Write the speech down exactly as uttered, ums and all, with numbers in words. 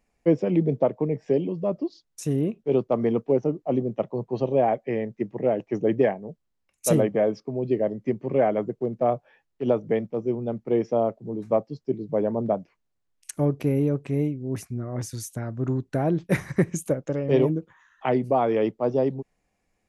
puedes alimentar con Excel los datos, Sí, pero también lo puedes a- alimentar con cosas real, en tiempo real, que es la idea, ¿no? O sea, la sí, idea es como llegar en tiempo real, haz de cuenta que las ventas de una empresa, como los datos, te los vaya mandando. ok, ok. Uy, no, eso está brutal, está Pero tremendo. ahí va, de ahí para allá hay mucho.